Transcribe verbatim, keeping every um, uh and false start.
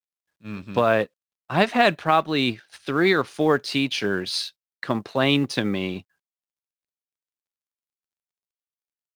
Mhm. But I've had probably three or four teachers complain to me